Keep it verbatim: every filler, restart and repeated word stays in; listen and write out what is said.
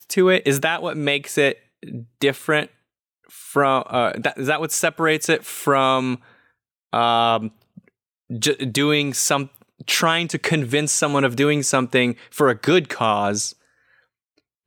to it? Is that what makes it different from, uh, that, is that what separates it from um, j- doing some, trying to convince someone of doing something for a good cause